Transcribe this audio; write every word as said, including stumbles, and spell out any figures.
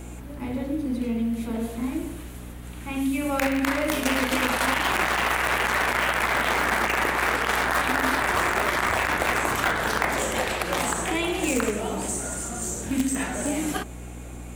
I don't think it's running first time. Thank you volunteers. Thank you.